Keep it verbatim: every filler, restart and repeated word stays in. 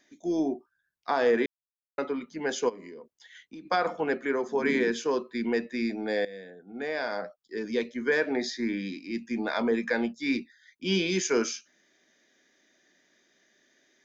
αερίου στην Ανατολική Μεσόγειο. Υπάρχουν πληροφορίες ότι με την νέα διακυβέρνηση, την αμερικανική ή ίσως